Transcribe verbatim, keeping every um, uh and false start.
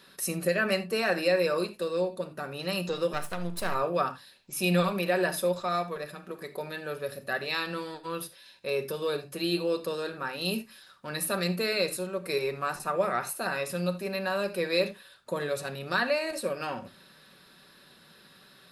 Sinceramente, a día de hoy todo contamina y todo gasta mucha agua. Si no, mira la soja, por ejemplo, que comen los vegetarianos, eh, todo el trigo, todo el maíz. Honestamente, eso es lo que más agua gasta. Eso no tiene nada que ver con los animales o no.